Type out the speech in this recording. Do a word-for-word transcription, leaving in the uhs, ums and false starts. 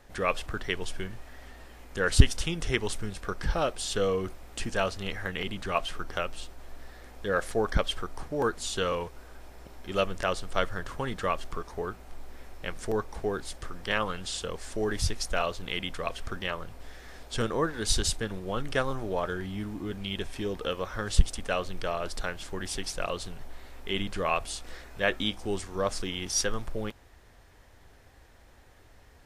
drops per tablespoon. There are sixteen tablespoons per cup, so two thousand eight hundred eighty drops per cups. There are four cups per quart, so eleven thousand five hundred twenty drops per quart. And four quarts per gallon, so forty-six thousand eighty drops per gallon. So in order to suspend one gallon of water, you would need a field of one hundred sixty thousand gauze times forty-six thousand eighty drops. That equals roughly seven point